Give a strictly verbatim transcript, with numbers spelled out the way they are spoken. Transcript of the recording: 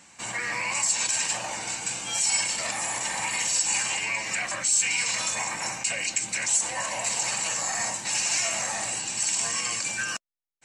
never see Unicron take this world.